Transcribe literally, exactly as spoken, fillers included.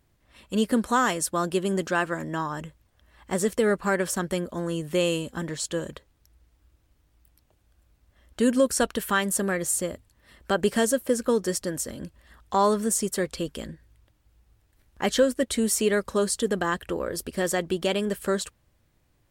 and he complies while giving the driver a nod, as if they were part of something only they understood. Dude looks up to find somewhere to sit, but because of physical distancing, all of the seats are taken. I chose the two-seater close to the back doors because I'd be getting the first